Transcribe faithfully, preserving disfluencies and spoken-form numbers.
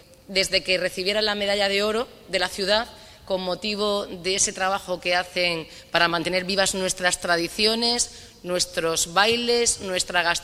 desde que recibieran la medalla de oro de la ciudad, con motivo de ese trabajo que hacen para mantener vivas nuestras tradiciones, nuestros bailes, nuestra gastronomía.